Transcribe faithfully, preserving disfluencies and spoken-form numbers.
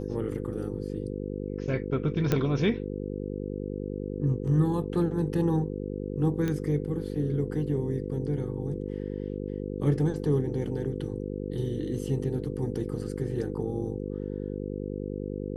como lo recordamos, sí. Exacto, ¿tú tienes alguno así? No, actualmente no. No, pues es que por sí lo que yo vi cuando era joven. Ahorita me estoy volviendo a ver Naruto. Y, y sí entiendo tu punto. Hay cosas que se dan como